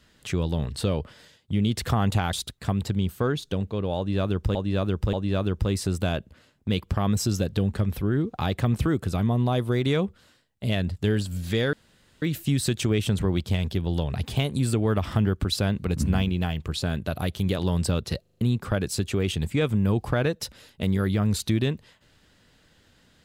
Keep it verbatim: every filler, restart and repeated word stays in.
you alone. So you need to contact, come to me first. Don't go to all these other places, all these other places, all these other places that make promises that don't come through. I come through because I'm on live radio, and there's very, very few situations where we can't give a loan. I can't use the word one hundred percent, but it's ninety-nine percent that I can get loans out to any credit situation. If you have no credit and you're a young student,